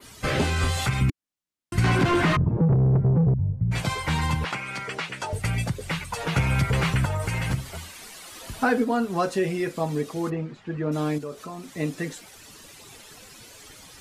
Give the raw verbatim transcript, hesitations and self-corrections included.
Hi everyone, Vache here from recording studio nine dot com, and thanks